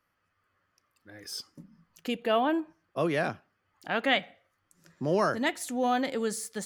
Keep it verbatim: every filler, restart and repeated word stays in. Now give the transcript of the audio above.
Nice. Keep going? Oh, yeah. Okay. More. The next one, it was the